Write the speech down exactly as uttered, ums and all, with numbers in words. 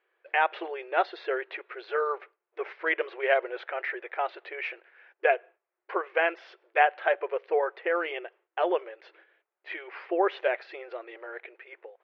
absolutely necessary to preserve the freedoms we have in this country, the Constitution, that prevents that type of authoritarian element to force vaccines on the American people.